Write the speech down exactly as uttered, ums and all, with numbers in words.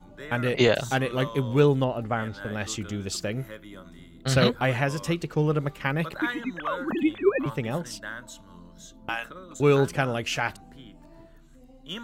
and it yeah. and it like it will not advance unless you do this thing. So mm-hmm. I hesitate to call it a mechanic because you can't really do anything else. And world kind of like shat.